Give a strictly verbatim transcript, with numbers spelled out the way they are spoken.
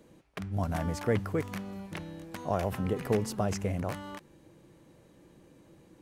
My name is Greg Quick. I often get called Space Gandalf.